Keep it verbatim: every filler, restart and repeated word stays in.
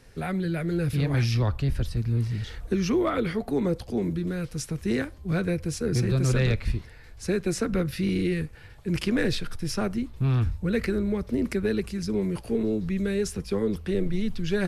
العمل اللي عملناه في الواحد. الجوع كيف سيد الوزير؟ الجوع الحكومة تقوم بما تستطيع، وهذا سيتسبب, سيتسبب في انكماش اقتصادي، مم. ولكن المواطنين كذلك يلزمهم يقوموا بما يستطيعون القيام به تجاه